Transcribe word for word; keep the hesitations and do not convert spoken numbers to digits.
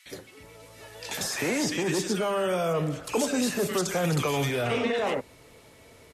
Sí, sí, this is our, um, ¿cómo se dice first time en Colombia?